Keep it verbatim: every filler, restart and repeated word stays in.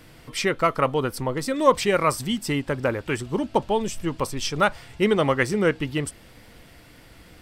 Вообще, как работает с магазином, ну, вообще развитие и так далее. То есть группа полностью посвящена именно магазину Epic Games.